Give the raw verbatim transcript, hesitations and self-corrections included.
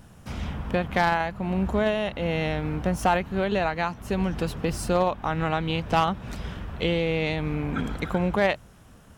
Perché comunque eh, pensare che le ragazze molto spesso hanno la mia età e, e comunque